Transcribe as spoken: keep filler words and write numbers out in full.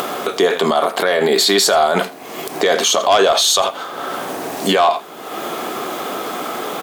tietty määrä treeniä sisään tietyssä ajassa ja